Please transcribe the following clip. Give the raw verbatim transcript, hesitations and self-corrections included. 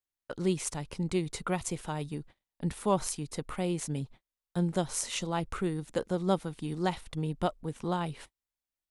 At least I can do to gratify you, and force you to praise me, and thus shall I prove that the love of you left me but with life.